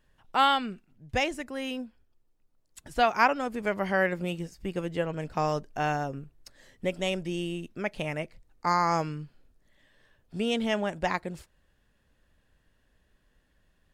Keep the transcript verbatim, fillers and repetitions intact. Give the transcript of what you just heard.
Um, basically, so I don't know if you've ever heard of me speak of a gentleman called, um, nicknamed the Mechanic. Um, me and him went back and forth